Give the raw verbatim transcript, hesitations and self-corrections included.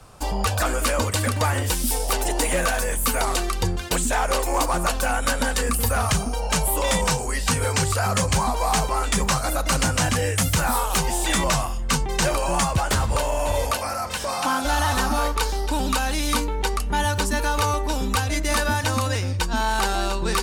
Quand le verre ou le fait point, j'étais qu'elle a laissé ça. Mon charo, moi, va s'attendre à laisser ça. So, oui, j'y vais, mon charo, moi, va avant, tu vas s'attendre à laisser ça. Ici, va, je vais voir Nabo. Mangala Nabo, Kumbali, Malakuseka, Kumbali, Deva Nove. Ah, oui.